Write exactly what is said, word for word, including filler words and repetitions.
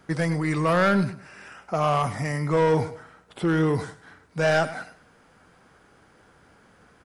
Everything we learn uh, and go through that